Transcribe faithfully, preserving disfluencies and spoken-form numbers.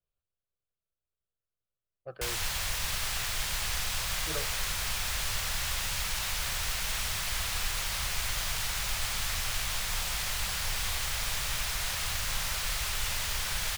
Ok. Pero,